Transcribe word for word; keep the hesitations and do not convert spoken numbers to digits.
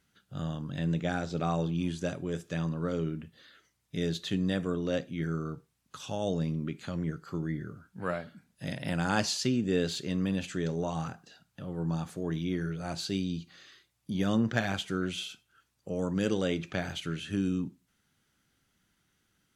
um, and the guys that I'll use that with down the road, is to never let your calling become your career. Right. And, and I see this in ministry a lot over my forty years. I see young pastors or middle-aged pastors who